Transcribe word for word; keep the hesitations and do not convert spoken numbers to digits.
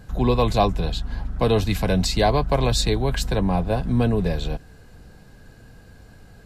color dels altres, però es diferenciava per la seua extremada menudesa.